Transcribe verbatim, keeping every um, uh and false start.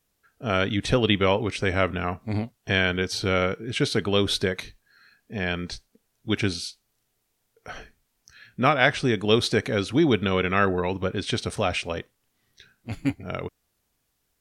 uh, utility belt, which they have now, mm-hmm. and it's uh, it's just a glow stick, and which is not actually a glow stick as we would know it in our world, but it's just a flashlight. uh,